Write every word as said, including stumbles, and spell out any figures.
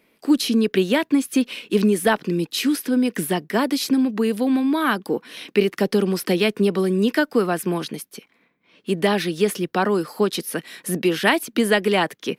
кучей неприятностей и внезапными чувствами к загадочному боевому магу, перед которым устоять не было никакой возможности. И даже если порой хочется сбежать без оглядки,